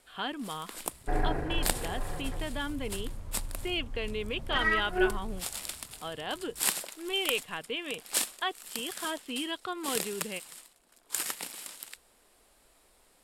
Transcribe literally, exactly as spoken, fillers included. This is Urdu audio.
ہر ماہ اپنی دس فیصد آمدنی سیو کرنے میں کامیاب رہا ہوں اور اب میرے کھاتے میں اچھی خاصی رقم موجود ہے۔